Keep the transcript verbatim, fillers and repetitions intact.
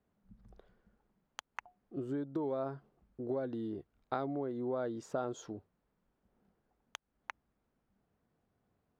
Nzoe doa gwali a muei wai sansu.